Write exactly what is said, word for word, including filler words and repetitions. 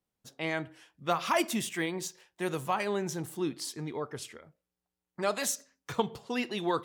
And the high two strings, they're the violins and flutes in the orchestra. Now this completely works